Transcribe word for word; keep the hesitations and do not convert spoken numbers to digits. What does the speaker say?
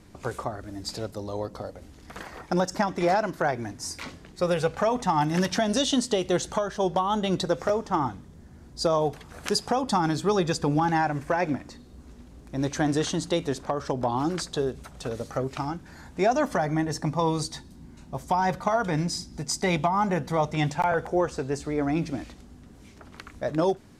upper carbon instead of the lower carbon. And let's count the atom fragments. So there's a proton. In the transition state, there's partial bonding to the proton. So this proton is really just a one atom fragment. In the transition state, there's partial bonds to, to the proton. The other fragment is composed of five carbons that stay bonded throughout the entire course of this rearrangement. At no